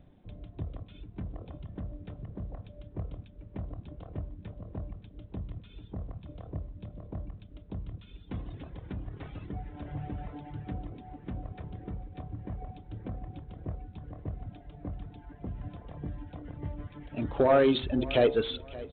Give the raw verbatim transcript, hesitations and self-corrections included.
Inquiries indicate this